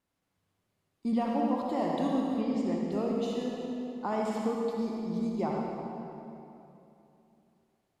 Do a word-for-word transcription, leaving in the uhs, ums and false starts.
Il a remporté à deux reprises la Deutsche Eishockey Liga.